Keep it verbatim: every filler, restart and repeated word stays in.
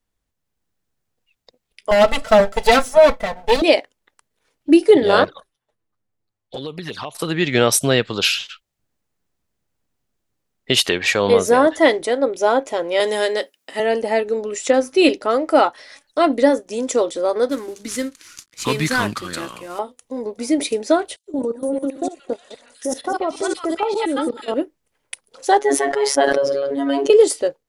Abi kalkacağız zaten deli. Bir gün lan. Yani olabilir. Haftada bir gün aslında yapılır. Hiç de bir şey E olmaz yani. zaten canım zaten yani hani herhalde her gün buluşacağız değil kanka. Ama biraz dinç olacağız anladın mı? Bu bizim Tabii şeyimizi kanka ya. artıracak ya. Oğlum bu bizim şeyimizi artıracak. Ya sabah beşte kalkıyorsun abi. Zaten sen kaç saat hazırlanıyorsun hemen gelirsin.